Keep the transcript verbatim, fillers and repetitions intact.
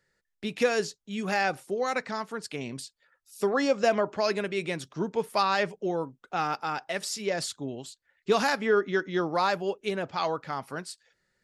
because you have four out of conference games. Three of them are probably going to be against group of five or uh, uh, F C S schools. You'll have your, your, your rival in a power conference.